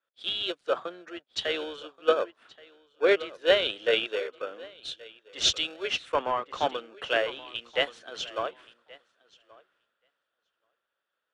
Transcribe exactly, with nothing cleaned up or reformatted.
he of the hundred tales of love, where did they lay their bones, distinguished from our common clay in death as life?